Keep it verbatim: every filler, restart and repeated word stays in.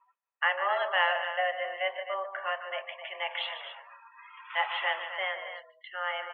I'm all about those invisible cosmic connections that transcend time